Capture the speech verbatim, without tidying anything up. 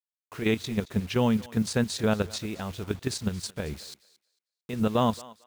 creating a conjoined consensuality out of a dissonant space. In the last